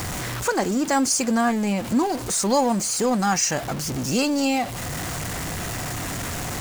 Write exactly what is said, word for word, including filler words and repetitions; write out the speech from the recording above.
фонари там сигнальные, ну, словом, все наше обзаведение